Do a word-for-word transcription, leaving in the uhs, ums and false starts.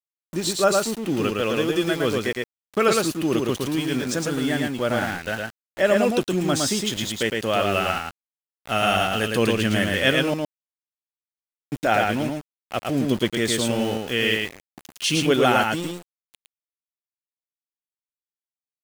La struttura però, devo dire una cosa, che quella struttura costruita sempre negli anni quaranta era molto più massiccia rispetto alla, a, alle torri gemelle, erano pentagono, appunto perché sono eh, cinque lati,